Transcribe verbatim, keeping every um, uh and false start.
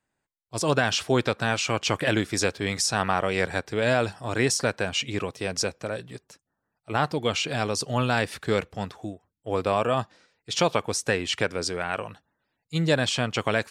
Az adás folytatása csak előfizetőink számára érhető el a részletes írott jegyzettel együtt. Látogass el az onlifekör pont hu oldalra, és csatlakozz te is kedvező áron. Ingyenesen csak a legfontosabb